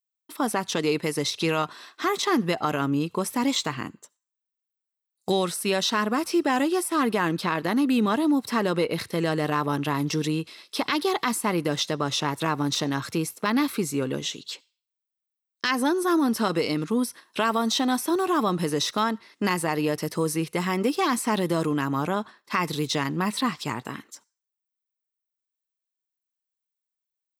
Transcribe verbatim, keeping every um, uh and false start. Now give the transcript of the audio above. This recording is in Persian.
حفاظت شده پزشکی را هرچند به آرامی گسترش دهند. قرص یا شربتی برای سرگرم کردن بیمار مبتلا به اختلال روان رنجوری که اگر اثری داشته باشد روانشناختی است و نه فیزیولوژیک. از آن زمان تا به امروز روانشناسان و روانپزشکان نظریات توضیح دهنده اثر دارونما را تدریجاً مطرح کردند.